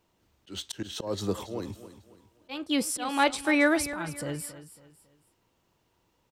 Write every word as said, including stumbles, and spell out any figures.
Just two sides of the coin. Thank you so much for your responses.